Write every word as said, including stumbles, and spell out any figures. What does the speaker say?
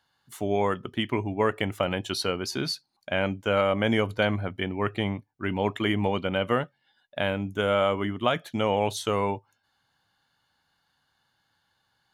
for the people who work in financial services. And uh, many of them have been working remotely more than ever. And uh, we would like to know also